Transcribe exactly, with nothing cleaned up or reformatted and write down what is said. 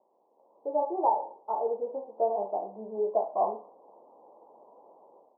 because I feel like our education system has like deviated from